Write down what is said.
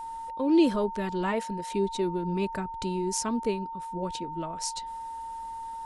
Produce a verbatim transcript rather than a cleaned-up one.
Only hope that life in the future will make up to you something of what you've lost.